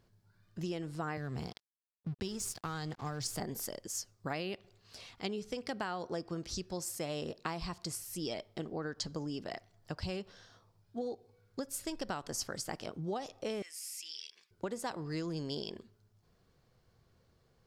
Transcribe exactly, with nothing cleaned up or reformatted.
the environment based on our senses, right? And you think about like when people say, I have to see it in order to believe it. Okay. Well, let's think about this for a second. What is seeing? What does that really mean?